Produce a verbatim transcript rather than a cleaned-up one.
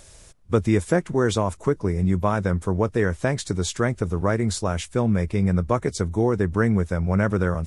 But the effect wears off quickly and you buy them for what they are thanks to the strength of the writing slash filmmaking and the buckets of gore they bring with them whenever they're on